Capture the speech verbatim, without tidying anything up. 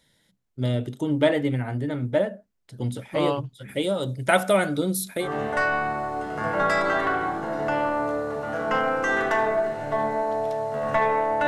ما بتكون بلدي من عندنا من بلد، تكون صحية، دهون اه. صحية. انت عارف طبعا الدهون الصحية.